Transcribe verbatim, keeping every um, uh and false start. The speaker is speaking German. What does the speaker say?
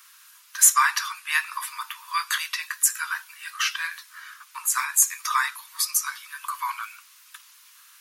Des Weiteren werden auf Madura Kretek Zigaretten hergestellt und Salz in drei großen Salinen gewonnen.